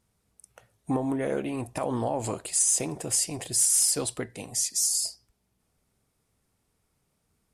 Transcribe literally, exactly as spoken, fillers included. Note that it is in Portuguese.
Uma mulher oriental nova que senta-se entre seus pertences.